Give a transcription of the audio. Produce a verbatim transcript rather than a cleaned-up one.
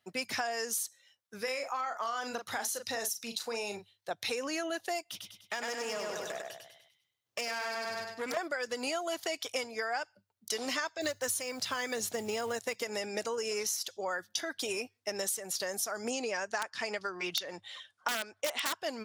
because they are on the precipice between the Paleolithic and the Neolithic. And remember, the Neolithic in Europe didn't happen at the same time as the Neolithic in the Middle East or Turkey, in this instance, Armenia, that kind of a region. Um, it happened